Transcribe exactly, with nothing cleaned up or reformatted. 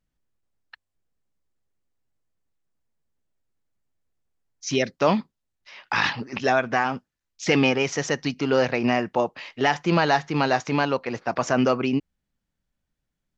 ¿cierto? Ah, la verdad, se merece ese título de reina del pop. Lástima, lástima, lástima lo que le está pasando a Britney.